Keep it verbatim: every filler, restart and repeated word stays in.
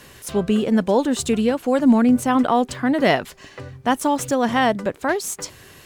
Will be in the Boulder studio for the Morning Sound Alternative. That's all still ahead, but first,